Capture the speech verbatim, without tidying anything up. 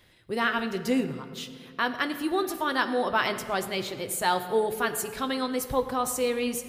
without having to do much. Um, and if you want to find out more about Enterprise Nation itself, or fancy coming on this podcast series,